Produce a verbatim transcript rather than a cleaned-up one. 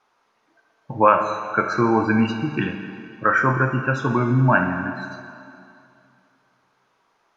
Вас, как своего заместителя, прошу обратить особое внимание на это.